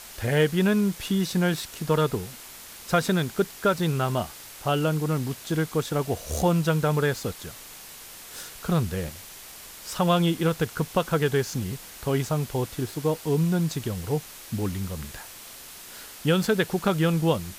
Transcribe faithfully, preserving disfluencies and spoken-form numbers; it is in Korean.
대비는 피신을 시키더라도 자신은 끝까지 남아 반란군을 무찌를 것이라고 호언장담을 했었죠. 그런데 상황이 이렇듯 급박하게 됐으니 더 이상 버틸 수가 없는 지경으로 몰린 겁니다. 연세대 국학연구원